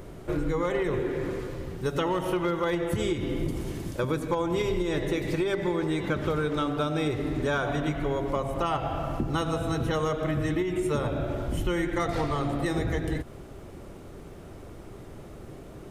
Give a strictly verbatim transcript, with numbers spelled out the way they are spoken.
Говорил, для того, чтобы войти в исполнение тех требований, которые нам даны для Великого Поста, надо сначала определиться, что и как у нас, где на каких